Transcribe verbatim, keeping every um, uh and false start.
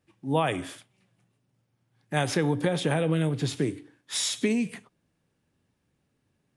life. And I say, well, Pastor, how do I know what to speak? Speak